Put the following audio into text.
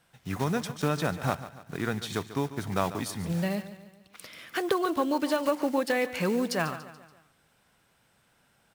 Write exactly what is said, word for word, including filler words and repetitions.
이거는 적절하지 않다. 이런 지적도 계속 나오고 있습니다. 네. 한동훈 법무부 장관 후보자의 배우자